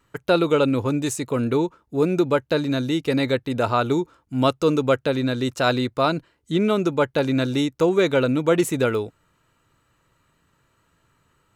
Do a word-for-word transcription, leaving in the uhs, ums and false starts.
ಬಟ್ಟಲುಗಳನ್ನು ಹೊಂದಿಸಿಕೊಂಡು ಒಂದು ಬಟ್ಟಲಿನಲ್ಲಿ ಕೆನೆಗಟ್ಟಿದ ಹಾಲು, ಮತ್ತೊಂದು ಬಟ್ಟಲಿನಲ್ಲಿ ಚಾಲೀಪಾನ್, ಇನ್ನೊಂದು ಬಟ್ಟಲಿನಲ್ಲಿ ತೊವ್ವೆಗಳನ್ನು ಬಡಿಸಿದಳು.